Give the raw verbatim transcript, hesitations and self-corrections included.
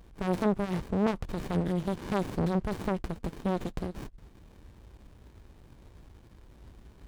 Toisen päässä maksakan on siis seitsemäntoista pilkku kuusitoista